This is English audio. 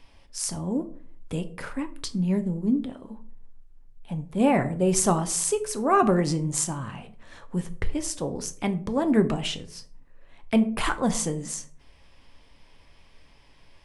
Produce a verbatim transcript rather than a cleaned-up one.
So they crept near the window, and there they saw six robbers inside, with pistols and blunderbushes and cutlasses.